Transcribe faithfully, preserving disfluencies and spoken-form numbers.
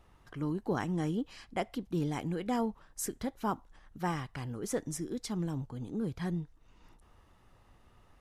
Lối của anh ấy đã kịp để lại nỗi đau, sự thất vọng và cả nỗi giận dữ trong lòng của những người thân.